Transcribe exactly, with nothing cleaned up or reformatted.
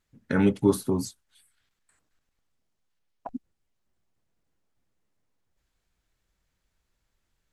É muito gostoso.